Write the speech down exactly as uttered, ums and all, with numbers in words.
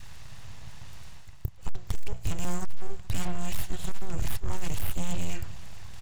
Элеон, первый сезон, восьмая серия.